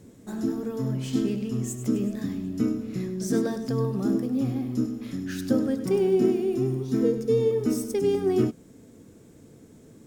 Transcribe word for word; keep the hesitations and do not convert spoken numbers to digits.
А ну рощи лиственной в золотом огне, чтобы ты единственный